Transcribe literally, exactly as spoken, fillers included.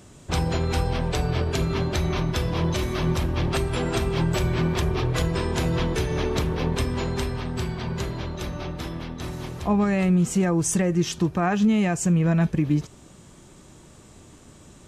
Ovo je emisija U središtu pažnje, ja sam Ivana Pribić.